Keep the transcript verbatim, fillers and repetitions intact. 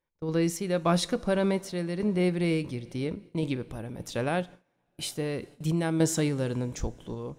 Dolayısıyla başka parametrelerin devreye girdiği, ne gibi parametreler? İşte dinlenme sayılarının çokluğu,